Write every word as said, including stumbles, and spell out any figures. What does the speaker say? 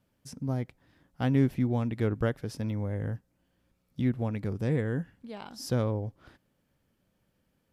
Like, I knew if you wanted to go to breakfast anywhere, you'd want to go there. Yeah. So